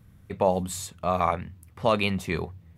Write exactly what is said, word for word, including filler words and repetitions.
bulbs um, plug into